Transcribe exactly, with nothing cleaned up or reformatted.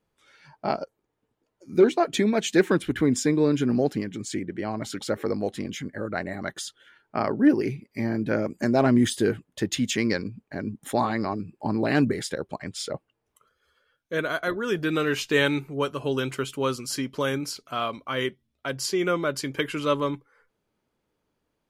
Uh, there's not too much difference between single engine and multi-engine C, to be honest, except for the multi-engine aerodynamics, uh, really. And, uh, and that I'm used to, to teaching and, and flying on, on land-based airplanes. So. And I, I really didn't understand what the whole interest was in seaplanes. Um, I, I'd seen them, I'd seen pictures of them.